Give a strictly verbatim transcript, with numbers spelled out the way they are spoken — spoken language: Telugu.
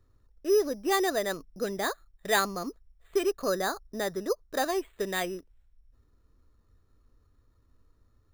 ఈ ఉద్యానవనం గుండా రామ్మం, సిరిఖోలా నదులు ప్రవహిస్తున్నాయి.